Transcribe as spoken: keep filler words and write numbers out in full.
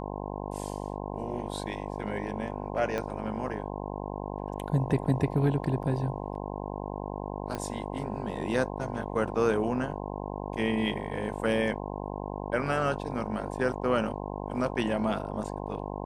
Uh, sí, se me vienen varias a la memoria. Cuente, cuente qué fue lo que le pasó. Así inmediata me acuerdo de una que eh, fue, era una noche normal, ¿cierto? Bueno, era una pijamada más que todo.